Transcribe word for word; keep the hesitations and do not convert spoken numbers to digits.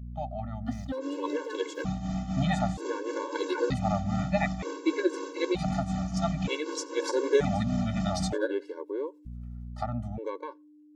또 어려움이 미래 이 사람은 탓하지 원인을 이렇게 하고요. 다른 누군가가